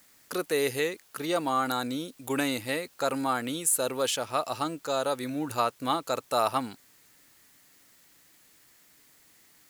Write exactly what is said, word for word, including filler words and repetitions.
ಪ್ರಕೃತೇಃ ಕ್ರಿಯಮಾಣಾನಿ ಗುಣೈಃ ಕರ್ಮಾಣಿ ಸರ್ವಶಃ ಅಹಂಕಾರ ವಿಮೂಢಾತ್ಮ ಕರ್ತಾಹಂ.